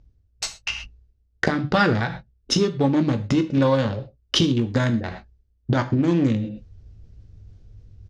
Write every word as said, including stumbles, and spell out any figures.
Kampala tye boma madit loyo ki Uganda dok nonge